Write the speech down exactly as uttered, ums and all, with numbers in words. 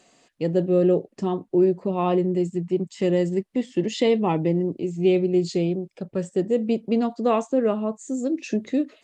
Ya da böyle tam uyku halinde izlediğim çerezlik bir sürü şey var benim izleyebileceğim kapasitede. Bir, bir noktada aslında rahatsızım çünkü